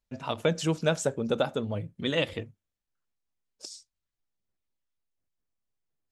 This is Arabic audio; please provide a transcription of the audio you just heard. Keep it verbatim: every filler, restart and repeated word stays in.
انت حرفيا تشوف نفسك وانت تحت الميه من الاخر.